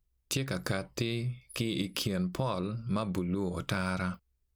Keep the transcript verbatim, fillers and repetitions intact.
tye ka kati ki i kin pol ma bulu otara.